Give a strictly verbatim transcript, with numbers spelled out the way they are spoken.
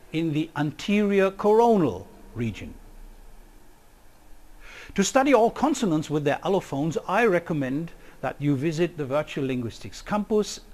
in the anterior coronal region. To study all consonants with their allophones, I recommend that you visit the Virtual Linguistics Campus